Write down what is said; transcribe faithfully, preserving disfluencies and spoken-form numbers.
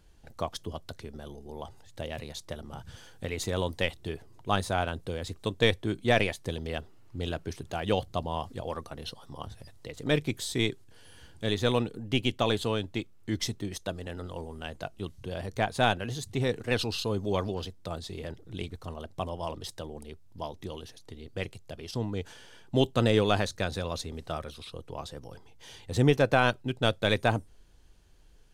kaksituhattakymmenluvulla sitä järjestelmää. Eli siellä on tehty lainsäädäntöä ja sitten on tehty järjestelmiä, millä pystytään johtamaan ja organisoimaan se. Et esimerkiksi, eli siellä on digitalisointi, yksityistäminen on ollut näitä juttuja. He säännöllisesti he resurssoi vuosittain siihen liikekannallepanovalmisteluun niin valtiollisesti niin merkittäviä summia, mutta ne ei ole läheskään sellaisia, mitä on resurssoitu asevoimiin. Ja se, miltä tämä nyt näyttää, eli tähän